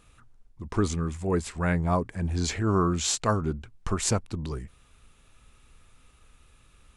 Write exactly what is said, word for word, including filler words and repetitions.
The prisoner's voice rang out, and his hearers started perceptibly.